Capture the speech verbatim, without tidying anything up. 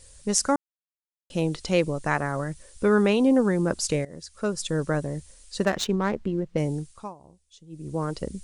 Miss Carter came to table at that hour, but remained in a room upstairs, close to her brother, so that she might be within call should he be wanted.